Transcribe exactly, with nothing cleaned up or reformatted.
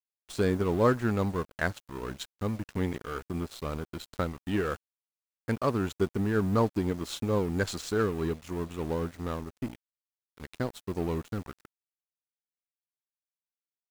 say that a larger number of asteroids come between the Earth and the Sun at this time of year, and others that the mere melting of the snow necessarily absorbs a large amount of heat and accounts for the low temperature.